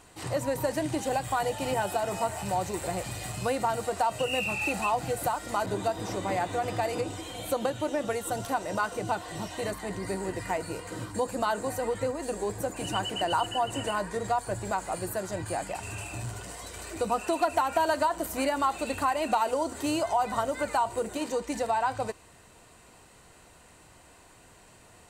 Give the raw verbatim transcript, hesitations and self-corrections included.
इस विसर्जन की झलक पाने के लिए हजारों भक्त मौजूद रहे। वहीं भानुप्रतापपुर में भक्ति भाव के साथ मां दुर्गा की शोभा यात्रा निकाली गई। संबलपुर में बड़ी संख्या में मां के भक्त भक्ति रस में डूबे हुए दिखाई दिए। मुख्य मार्गों से होते हुए दुर्गोत्सव की झांकी तालाब पहुंची, जहां दुर्गा प्रतिमा का विसर्जन किया गया। तो भक्तों का तांता लगा। तस्वीरें हम आपको दिखा रहे हैं बालोद की और भानुप्रतापपुर की। ज्योति जवारा का